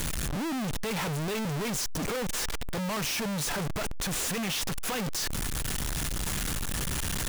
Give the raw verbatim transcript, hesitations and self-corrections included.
They have laid waste the earth. The Martians have got to finish the fight.